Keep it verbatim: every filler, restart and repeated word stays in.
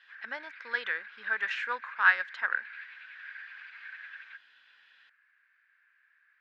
A minute later, he heard a shrill cry of terror.